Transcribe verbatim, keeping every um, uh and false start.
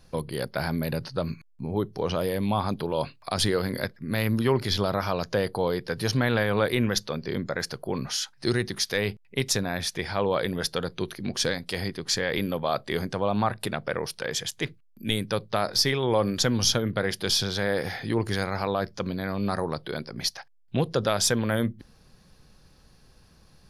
ja tähän meidän tota, huippuosaajien maahantuloasioihin, että me ei julkisella rahalla T K I, että jos meillä ei ole investointiympäristö kunnossa, että yritykset ei itsenäisesti halua investoida tutkimukseen, kehitykseen ja innovaatioihin tavallaan markkinaperusteisesti, niin tota, silloin semmoisessa ympäristössä se julkisen rahan laittaminen on narulla työntämistä. Mutta taas semmoinen